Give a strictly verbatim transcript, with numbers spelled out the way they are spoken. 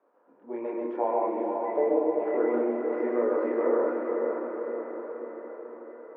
We need to talk four three zero zero.